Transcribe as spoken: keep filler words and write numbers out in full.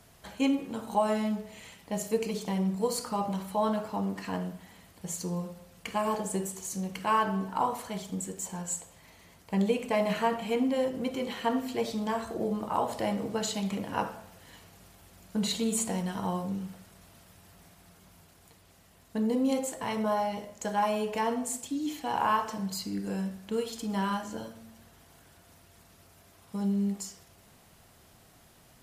hinten rollen, dass wirklich dein Brustkorb nach vorne kommen kann, dass du gerade sitzt, dass du einen geraden, aufrechten Sitz hast. Dann leg deine Hände mit den Handflächen nach oben auf deinen Oberschenkeln ab und schließ deine Augen. Und nimm jetzt einmal drei ganz tiefe Atemzüge durch die Nase und